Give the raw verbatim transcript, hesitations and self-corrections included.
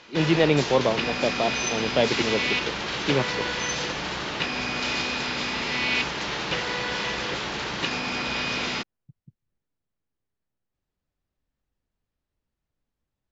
Engineering এ পড়বা অন্য একটা মানে প্রাইভেট ইউনিভার্সিটিতে, কি ভাবছো?